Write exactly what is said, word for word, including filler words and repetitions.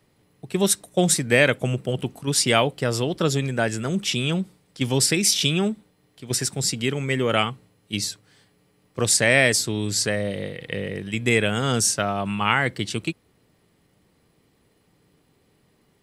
O que você considera como ponto crucial que as outras unidades não tinham, que vocês tinham, que vocês conseguiram melhorar isso? Processos, é, é, liderança, marketing, o que...